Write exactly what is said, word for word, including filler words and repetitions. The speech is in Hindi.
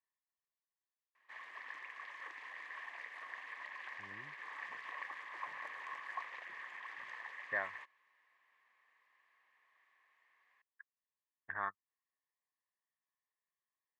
हम्म, क्या? हाँ।